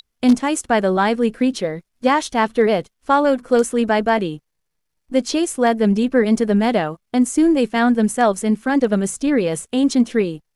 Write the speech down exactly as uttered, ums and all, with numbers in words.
enticed by the lively creature, dashed after it, followed closely by Buddy. The chase led them deeper into the meadow, and soon they found themselves in front of a mysterious, ancient tree.